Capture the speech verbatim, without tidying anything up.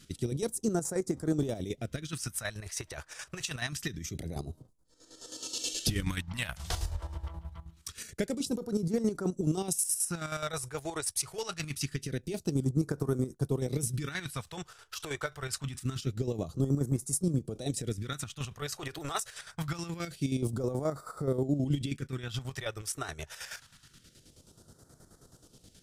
килогерц и на сайте Крым Реалии, а также в социальных сетях. Начинаем следующую программу. Тема дня. Как обычно, по понедельникам у нас разговоры с психологами, психотерапевтами, людьми, которыми, которые разбираются в том, что и как происходит в наших головах. Ну и мы вместе с ними пытаемся разбираться, что же происходит у нас в головах и в головах у людей, которые живут рядом с нами.